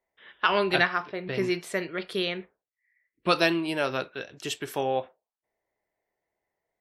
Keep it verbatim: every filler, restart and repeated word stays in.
That wasn't going to happen because he'd sent Ricky in. But then, you know, that just before